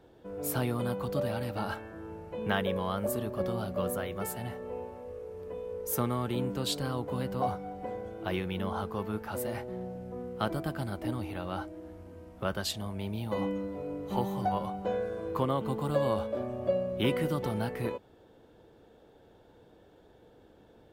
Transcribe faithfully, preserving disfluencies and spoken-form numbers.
さようなことであれば何も案ずることはございませぬ。その凛としたお声と歩みの運ぶ風、温かな手のひらは私の耳を、頬を、この心を幾度となく